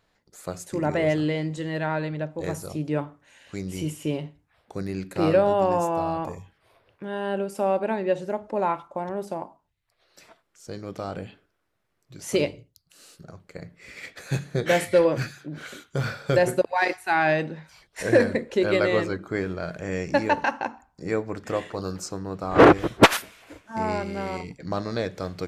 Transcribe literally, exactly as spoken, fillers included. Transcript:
Sulla Fastidiosa. pelle in generale mi dà un po' Esatto. fastidio. Sì, Quindi sì. con il caldo Però, dell'estate, eh, lo so, però mi piace troppo l'acqua, non lo so. sai nuotare, giustamente. Sì, Ah, ok. that's the, that's the white side. Eh, eh, Kicking la cosa è in. quella. eh, io, io purtroppo non so nuotare, Ah no. e- ma non è tanto